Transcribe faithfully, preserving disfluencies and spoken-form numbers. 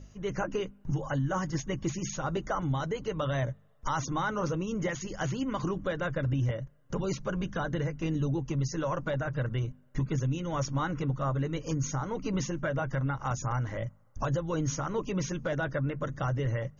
देखा कि वो अल्लाह जिसने किसी साबिका मादे के बगैर आसमान और जमीन जैसी अजीम मखलूक पैदा कर दी है, तो वो इस पर भी कादिर है कि इन लोगों की मिसल और पैदा कर दे, क्योंकि जमीन और आसमान के मुकाबले में इंसानों की मिसल पैदा करना आसान है। और जब वो इंसानों की मिसल पैदा करने पर कादिर है